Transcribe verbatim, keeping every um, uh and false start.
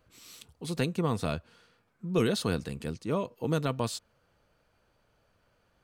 Och så tänker man så här, börja så helt enkelt. Ja, om jag drabbas